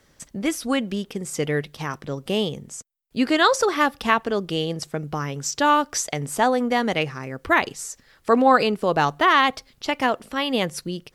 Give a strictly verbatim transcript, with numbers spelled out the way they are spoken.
This would be considered capital gains. You can also have capital gains from buying stocks and selling them at a higher price. For more info about that, check out Finance Week